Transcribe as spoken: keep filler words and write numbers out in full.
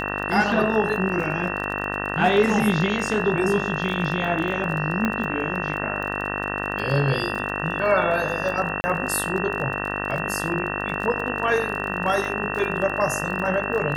Isso é loucura, né? A exigência do curso de engenharia é muito grande, cara. É, velho. É, é absurda, pô. Absurda. E quanto mais, mais o período vai passando, mais vai piorando.